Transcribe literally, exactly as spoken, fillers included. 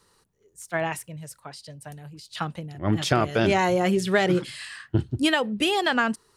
start asking his questions. I know he's chomping at I'm chomping. Yeah, yeah, he's ready. You know, being an entrepreneur,